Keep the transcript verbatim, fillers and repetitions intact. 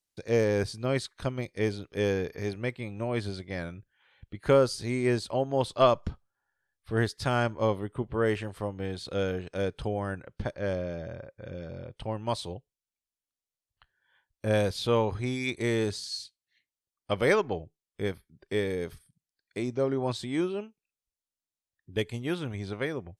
is noise coming is uh, is making noises again because he is almost up for his time of recuperation from his uh, uh torn uh, uh torn muscle. Uh, so he is available if if A E W wants to use him, they can use him. He's available.